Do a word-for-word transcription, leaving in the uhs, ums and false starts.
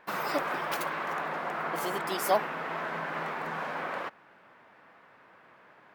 This is a diesel.